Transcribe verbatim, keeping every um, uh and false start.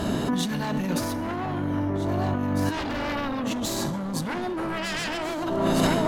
Je l'aperçois, je l'aperçois, je sens un bras.